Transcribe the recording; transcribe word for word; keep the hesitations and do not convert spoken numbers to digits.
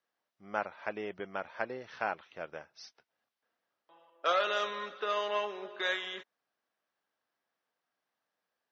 مرحله به مرحله خلق کرده است. الم تروا کیف